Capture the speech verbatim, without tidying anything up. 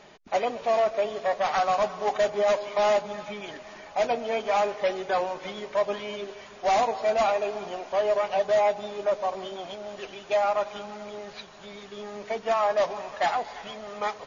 ألم تر كيف فعل ربك بأصحاب الفيل ألم يجعل كيدهم في تضليل وأرسل عليهم طيرا أبابيل ترميهم بحجارة من سجيل فجعلهم كعصف مأكول.